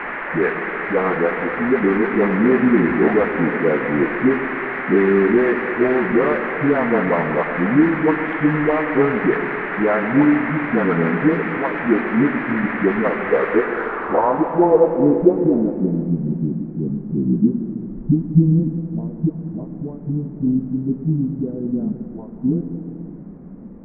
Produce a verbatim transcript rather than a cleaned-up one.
Ya da içinde böyle yanlayabiliriz. O vakit vaziyeti. Ve orada planlanmaktadır. Vaktinden önce, yani bu gitmeden önce vakiyetini düşündüklerini aktardı. Sağlıklı olarak erken devletlerini düşündüklerini söyledi. Türkiye'nin artık vakfasının seyircindeki hikayeler farklı